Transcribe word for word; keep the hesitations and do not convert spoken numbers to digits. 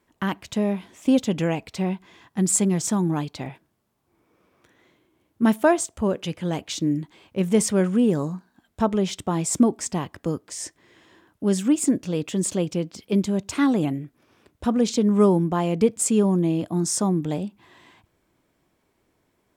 actor, theatre director and singer-songwriter. My first poetry collection, If This Were Real, published by Smokestack Books, was recently translated into Italian, published in Rome by Edizione Ensemble,